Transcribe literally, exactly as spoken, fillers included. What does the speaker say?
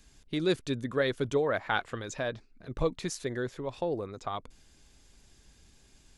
He lifted the grey fedora hat from his head and poked his finger through a hole in the top.